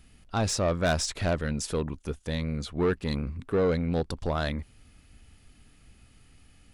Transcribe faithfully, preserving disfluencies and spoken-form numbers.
I saw vast caverns filled with the things, working, growing, multiplying.